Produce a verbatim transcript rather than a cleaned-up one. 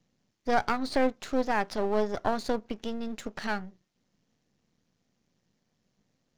The answer to that was also beginning to come.